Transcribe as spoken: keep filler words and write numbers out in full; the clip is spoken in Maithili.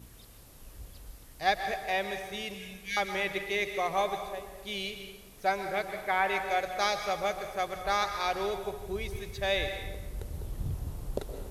एफ एम सी नागामेड के कहब छै कि संघक कार्यकर्ता सभक सबटा आरोप फुसि छै।